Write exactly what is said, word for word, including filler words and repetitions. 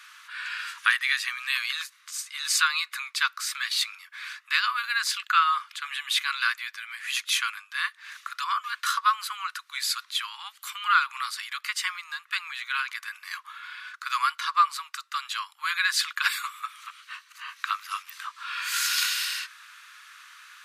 아이디가 재밌네요. 일, 일상이 등짝 스매싱님. 내가 왜 그랬을까? 점심시간 라디오 들으며 휴식 취하는데 그동안 왜 타방송을 듣고 있었죠? 콩을 알고 나서 이렇게 재밌는 백뮤직을 알게 됐네요. 그동안 타방송 듣던 저 왜 그랬을까요? 감사합니다.